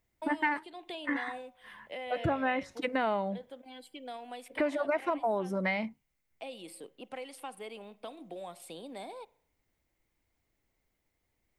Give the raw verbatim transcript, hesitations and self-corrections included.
Eu acho que não tem, não. Eu também É, acho que eu não. também acho que não, mas, Porque o cara, jogo é pra eles famoso, fazerem. né? É isso. E pra eles fazerem um tão bom assim, né?